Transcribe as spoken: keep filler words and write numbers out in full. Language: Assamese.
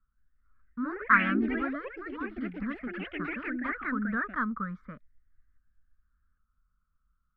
মোক আৰাম দিবলৈ এই বৃদ্ধ চিকিৎসকে এটা সুন্দৰ কাম কৰিছে।